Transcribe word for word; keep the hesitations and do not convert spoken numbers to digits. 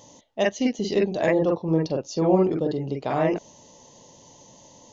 Er zieht sich irgendeine Dokumentation über den legalen